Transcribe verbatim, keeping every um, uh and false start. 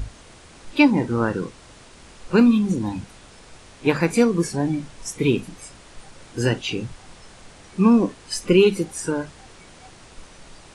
Кем я говорю? Вы меня не знаете. Я хотела бы с вами встретиться. Зачем? Ну, встретиться...